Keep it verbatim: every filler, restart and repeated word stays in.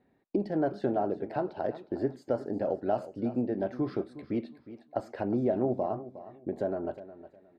Internationale Bekanntheit besitzt das in der Oblast liegende Naturschutzgebiet Askanija Nowa mit seiner